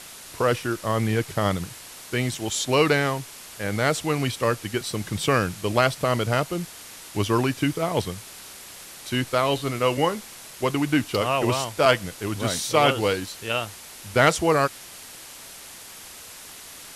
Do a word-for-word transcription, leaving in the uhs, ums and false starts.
pressure on the economy. Things will slow down, and that's when we start to get some concern. The last time it happened was early two thousand. two thousand one, what did we do, Chuck? Oh, it was wow. stagnant. It was just right. sideways. Was. Yeah. That's what our